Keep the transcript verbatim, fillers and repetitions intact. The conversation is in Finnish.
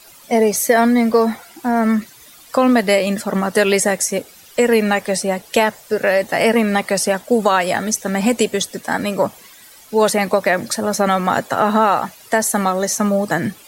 Eli se on niin kuin, ähm, kolme D-informaation lisäksi erinäköisiä käppyröitä, erinäköisiä kuvaajia, mistä me heti pystytään niin kuin vuosien kokemuksella sanomaan, että ahaa, tässä mallissa muuten